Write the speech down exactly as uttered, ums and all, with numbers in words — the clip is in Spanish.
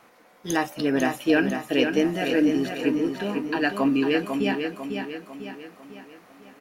La celebración pretende rendir tributo a la convivencia